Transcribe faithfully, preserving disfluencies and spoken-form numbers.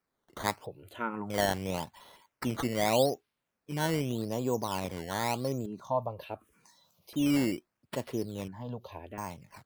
ครับผมทางโรงแรมเนี่ยจริงๆแล้วไม่มีนโยบายหรือว่าไม่มีข้อบังคับที่จะคืนเงินให้ลูกค้าได้นะครับ